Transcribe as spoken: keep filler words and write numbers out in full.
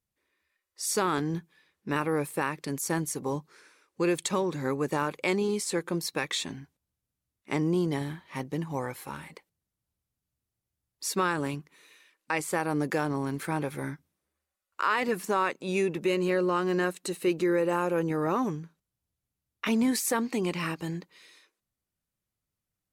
Son, matter-of-fact and sensible, would have told her without any circumspection, and Nina had been horrified. Smiling, I sat on the gunwale in front of her. I'd have thought you'd been here long enough to figure it out on your own. I knew something had happened,